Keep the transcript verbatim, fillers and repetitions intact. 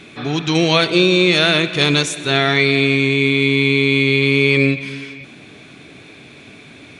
نعبد وإياك نستعين